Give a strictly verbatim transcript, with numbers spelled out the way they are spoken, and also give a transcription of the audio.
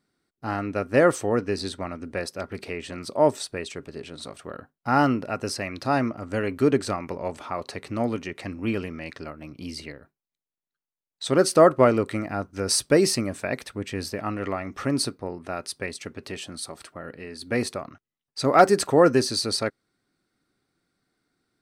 and that therefore this is one of the best applications of spaced repetition software, and at the same time a very good example of how technology can really make learning easier. So let's start by looking at the spacing effect, which is the underlying principle that spaced repetition software is based on. So at its core, this is a